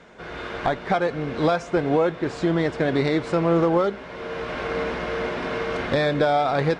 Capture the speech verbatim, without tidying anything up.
I cut it in less than wood, assuming it's going to behave similar to the wood. And uh, I hit